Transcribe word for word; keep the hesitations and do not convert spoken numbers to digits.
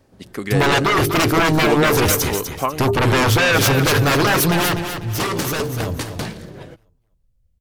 Молодой в преклонном возрасте, ты продолжаешь вдохновлять меня день за днем.